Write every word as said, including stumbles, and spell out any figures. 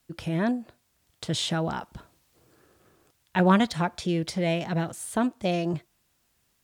you can to show up. I want to talk to you today about something